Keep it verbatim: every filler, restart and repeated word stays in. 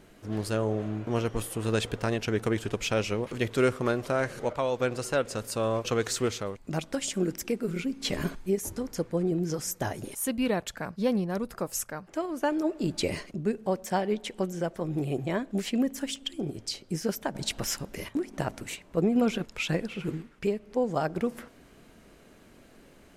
W muzeum może po prostu zadać pytanie człowiekowi, który to przeżył. W niektórych momentach łapało wręcz za serce, co człowiek słyszał. Wartością ludzkiego życia jest to, co po nim zostaje. Sybiraczka Janina Rutkowska. To za mną idzie. By ocalić od zapomnienia, musimy coś czynić i zostawić po sobie. Mój tatuś, pomimo że przeżył piekło, wagrów,